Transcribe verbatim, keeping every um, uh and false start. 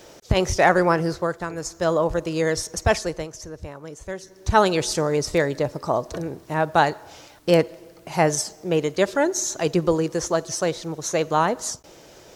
thanks to everyone who's worked on this bill over the years, especially thanks to the families. There's, telling your story is very difficult, and, uh, but it has made a difference. I do believe this legislation will save lives.